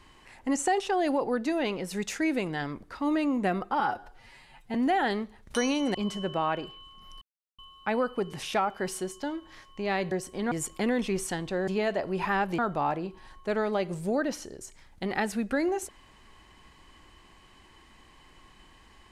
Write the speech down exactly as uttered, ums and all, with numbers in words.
And essentially what we're doing is retrieving them, combing them up, and then bringing them into the body. I work with the chakra system. The idea is energy center, the idea that we have in our body that are like vortices. And as we bring this